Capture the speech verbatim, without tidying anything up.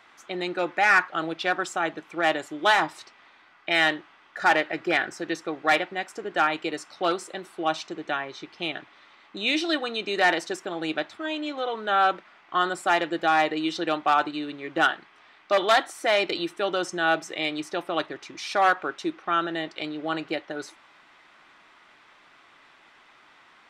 and then go back on whichever side the thread is left and cut it again. So just go right up next to the die, get as close and flush to the die as you can. Usually when you do that, it's just going to leave a tiny little nub on the side of the die. They usually don't bother you and you're done. But let's say that you fill those nubs and you still feel like they're too sharp or too prominent and you want to get those